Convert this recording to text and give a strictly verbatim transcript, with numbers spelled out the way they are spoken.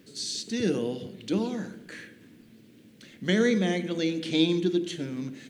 still dark. Mary Magdalene came to the tomb